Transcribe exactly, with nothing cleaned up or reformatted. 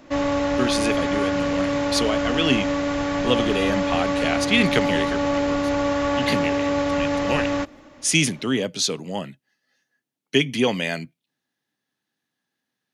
versus if I do it in the morning. So I, I really love a good A M podcast. You didn't come here to hear about my work. You came here to hear about me in the morning. Season three, episode one. Big deal, man.